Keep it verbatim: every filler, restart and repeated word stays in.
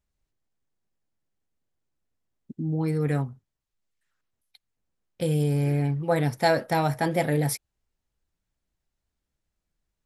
Muy duro. Eh, bueno, está, está bastante relacionado.